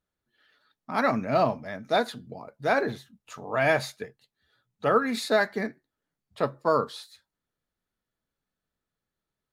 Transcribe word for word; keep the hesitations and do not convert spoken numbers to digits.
I don't know, man. That's what that is drastic. thirty-second to first.